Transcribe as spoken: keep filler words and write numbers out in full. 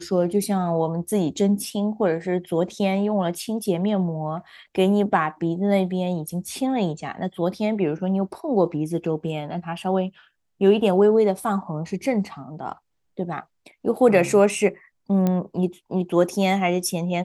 说，就像我们自己针清，或者是昨天用了清洁面膜，给你把鼻子那边已经清了一下。那昨天比如说你有碰过鼻子周边，那它稍微有一点微微的泛红是正常的，对吧？又或者说是，嗯，你你昨天还是前天